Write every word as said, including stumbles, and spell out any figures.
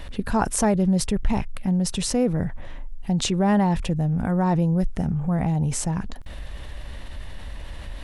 She caught sight of Mister Peck and Mister Saver, and she ran after them, arriving with them where Annie sat.